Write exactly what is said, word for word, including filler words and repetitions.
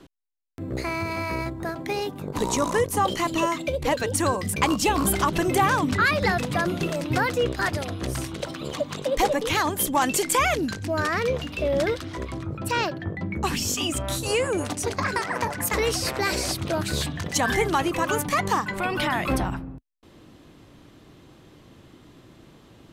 Peppa Pig. Put your boots on, Peppa. Peppa talks and jumps up and down. I love jumping in muddy puddles. Peppa counts one to ten. One, two, ten. Oh, she's cute. Splish, splash, splosh. Jump in muddy puddles, Peppa. From character.